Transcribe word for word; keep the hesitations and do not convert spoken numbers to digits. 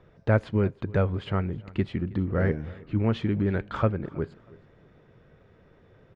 That's what the devil is trying to get you to do, right? Yeah. He wants you to be in a covenant with him.